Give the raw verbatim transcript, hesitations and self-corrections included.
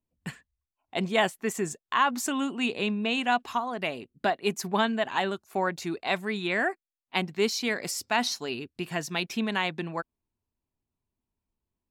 And yes, this is absolutely a made-up holiday, but it's one that I look forward to every year, and this year especially because my team and I have been working